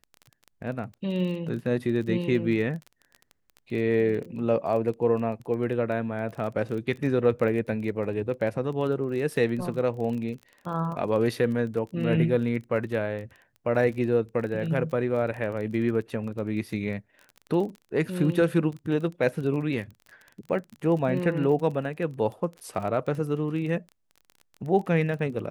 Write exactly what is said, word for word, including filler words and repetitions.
है ना। हम्म। तो इस सारी चीज़ें देखी भी हम्म। है कि हम्म। मतलब अब जब कोरोना कोविड का टाइम आया था, पैसों की कितनी ज़रूरत पड़ेगी, तंगी पड़ गई, तो पैसा तो बहुत ज़रूरी है, सेविंग्स हाँ। वगैरह होंगी। हाँ। अब भविष्य में हम्म। मेडिकल नीड पड़ जाए, पढ़ाई की ज़रूरत पड़ जाए, घर हम्म। परिवार है भाई, बीवी बच्चे होंगे कभी किसी के, तो एक फ्यूचर हम्म। फिर के लिए तो पैसा ज़रूरी है। बट जो माइंडसेट हम्म। लोगों का बना है कि बहुत सारा पैसा ज़रूरी है, वो कहीं ना कहीं गलत